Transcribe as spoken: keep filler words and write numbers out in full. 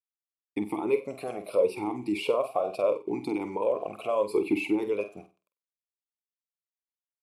Im Vereinigten Königreich haben die Schafhalter unter der Maul und Klauen solche schwer gelitten.